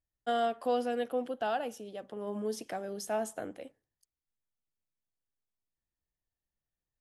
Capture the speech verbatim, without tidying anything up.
una cosa en el computador y sí, ya pongo música, me gusta bastante.